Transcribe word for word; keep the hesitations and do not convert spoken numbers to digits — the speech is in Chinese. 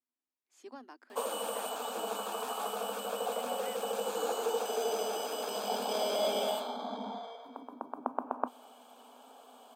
习惯把客人带